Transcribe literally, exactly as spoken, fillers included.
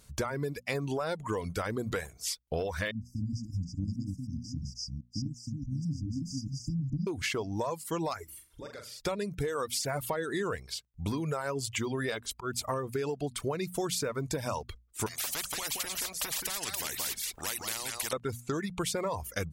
diamond and lab-grown diamond bands, all hand she'll love for life. Like a stunning pair of sapphire earrings, Blue Nile's jewelry experts are available twenty-four seven to help. From fit questions to style advice, right now, get up to thirty percent off at